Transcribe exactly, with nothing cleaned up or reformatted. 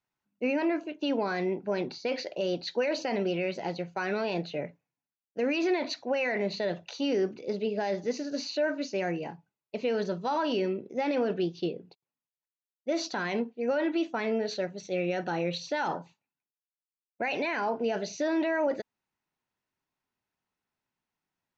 three hundred fifty-one point six eight square centimeters as your final answer. The reason it's squared instead of cubed is because this is the surface area. If it was a volume, then it would be cubed. This time, you're going to be finding the surface area by yourself. Right now, we have a cylinder with a